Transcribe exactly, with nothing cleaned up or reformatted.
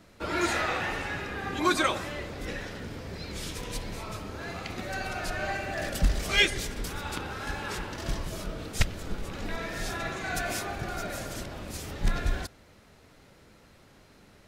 이모지로.